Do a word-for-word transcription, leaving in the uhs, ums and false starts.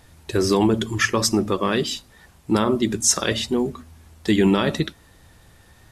Der somit umschlossene Bereich nahm die Bezeichnung der United